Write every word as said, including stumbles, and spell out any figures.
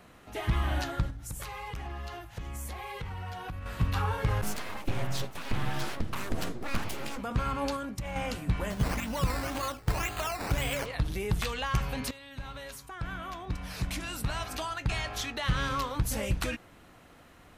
My mama one day when we only want point for play. Live your life until love is found, cause love's gonna get you down. Take a